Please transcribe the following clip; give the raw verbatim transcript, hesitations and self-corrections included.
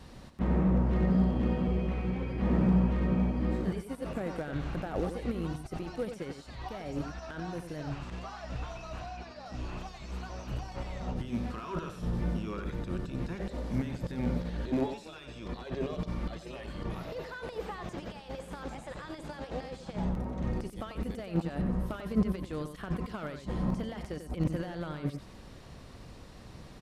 This is a programme about what it means to be British, gay and Muslim. Being proud of your activity, that makes them dislike you. I do not dislike you. You can't be proud to be gay in Islam. It's an un-Islamic notion. Despite the danger, five individuals had the courage to let us into their lives.